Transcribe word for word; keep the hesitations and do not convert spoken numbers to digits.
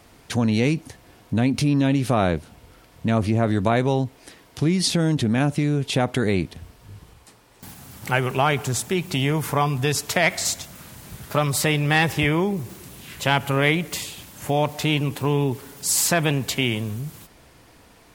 twenty-eighth, nineteen ninety-five. Now, if you have your Bible, please turn to Matthew chapter eight. I would like to speak to you from this text, from Saint Matthew chapter eight, fourteen through seventeen.